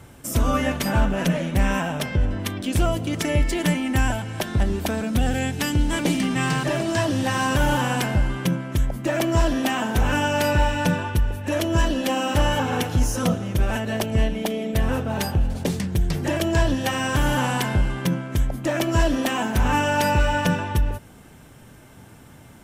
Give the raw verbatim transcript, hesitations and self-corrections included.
so ya kama raina ki zo ki ceci raina alfarmar dan amina dan Allah dan Allah dan Allah ki so ni ba dan halina ba dan Allah dan Allah